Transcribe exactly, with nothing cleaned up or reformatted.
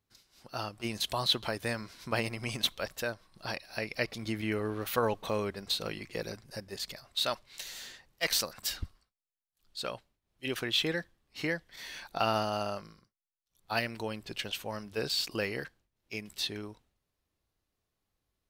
uh, being sponsored by them by any means, but uh, I, I, I can give you a referral code, and so you get a, a discount. So excellent. So video footage shader here. Um, I am going to transform this layer into